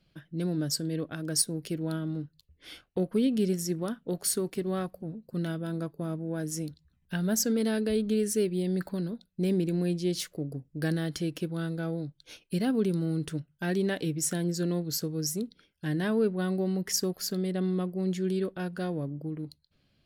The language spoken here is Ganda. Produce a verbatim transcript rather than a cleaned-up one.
ne mu masomero agasookerwamu. Okuyigirizibwa okusookerwako kunaabanga kwa buwaze. Amasomero agayigiriza ebyemikono n'emirimu egy'ekikugu ganaateekebwangawo era buli muntu alina ebisaanyizo n'obusobozi anaaweebwanga omukisa okusomera mu magunjuliro aga waggulu.